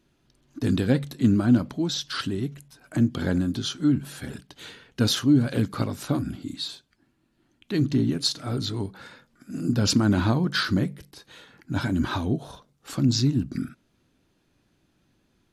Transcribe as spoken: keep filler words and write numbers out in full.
Denn direkt in meiner Brust schlägt ein brennendes Ölfeld, das früher El Corazón hieß. Denkt ihr jetzt also, dass meine Haut schmeckt nach einem Hauch von Silben?